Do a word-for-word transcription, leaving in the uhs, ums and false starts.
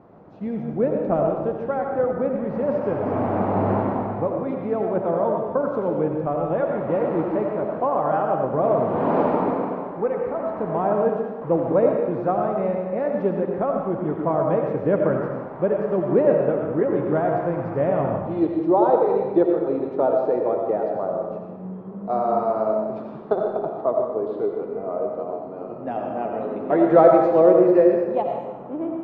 use wind tunnels to track their wind resistance. But we deal with our own personal wind tunnel every day. We take the car out of the road. When it comes to mileage, the weight, design, and engine that comes with your car makes a difference, but it's the wind that really drags things down. Do you drive any differently to try to save on gas mileage? Uh, probably should, but no, I don't know. No, not really. Are you driving slower these days? Yes.